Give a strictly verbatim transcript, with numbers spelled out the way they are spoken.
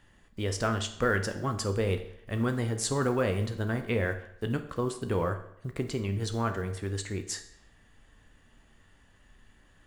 The astonished birds at once obeyed, and when they had soared away into the night air, the Knook closed the door and continued his wandering through the streets.